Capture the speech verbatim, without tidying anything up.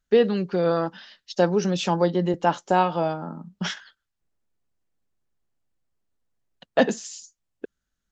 Donc, euh, je t'avoue, je me suis envoyé des tartares. euh,